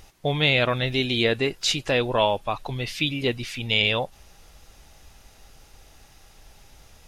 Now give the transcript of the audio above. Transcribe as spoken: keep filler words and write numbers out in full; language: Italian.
Omero nell'Iliade cita Europa come figlia di Fineo.